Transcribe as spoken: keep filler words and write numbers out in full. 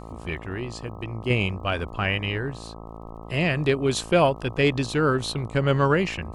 Victories had been gained by the pioneers, and it was felt that they deserved some commemoration